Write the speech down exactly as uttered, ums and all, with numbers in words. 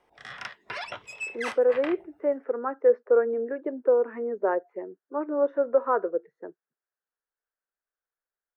Не передається ця інформація стороннім людям та організаціям. Можна лише здогадуватися.